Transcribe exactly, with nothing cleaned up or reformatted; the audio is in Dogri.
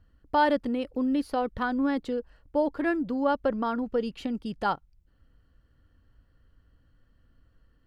भारत ने उन्नी सौ ठानुए च पोखरण दूआ परमाणु परीक्षण कीता।